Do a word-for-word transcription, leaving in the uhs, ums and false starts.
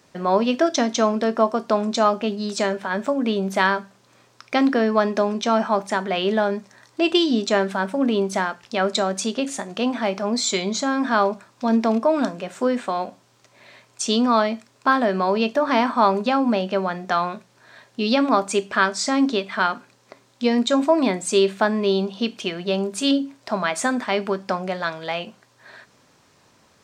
舞亦都着重對各個動作嘅意象反覆練習。根據運動再學習理論，呢啲意象反覆練習有助刺激神經系統損傷後運動功能嘅恢復。此外，芭蕾舞亦都係一項優美嘅運動，與音樂節拍相結合，讓中風人士訓練協調認知同埋身體活動嘅能力。